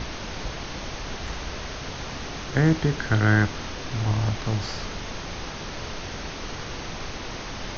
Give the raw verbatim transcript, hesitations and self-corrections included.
Epic Rap Battles.